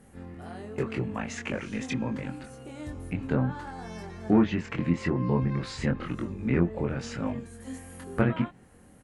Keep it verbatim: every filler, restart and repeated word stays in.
É o que eu mais quero neste momento. Então, hoje escrevi seu nome no centro do meu coração, para que